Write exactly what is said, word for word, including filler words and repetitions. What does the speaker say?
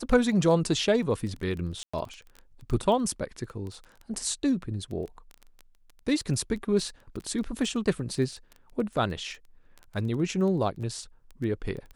supposing John to shave off his beard and moustache, to put on spectacles, and to stoop in his walk. These conspicuous but superficial differences would vanish, and the original likeness reappear.